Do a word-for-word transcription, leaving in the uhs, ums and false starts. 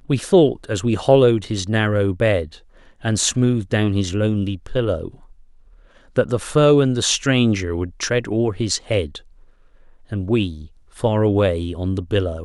We thought as we hollowed his narrow bed and smoothed down his lonely pillow, that the foe and the stranger would tread o'er his head, and we far away on the billow.